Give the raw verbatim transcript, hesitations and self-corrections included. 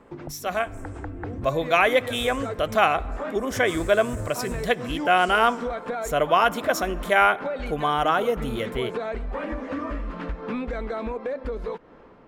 सः बहुगायकीयं तथा पुरुषयुगलं प्रसिद्धगीतानां सर्वाधिकसङ्ख्या कुमाराय दीयते।